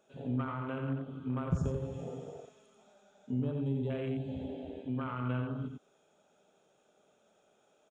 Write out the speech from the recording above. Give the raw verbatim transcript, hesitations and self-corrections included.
maanan marché menn njaay maanan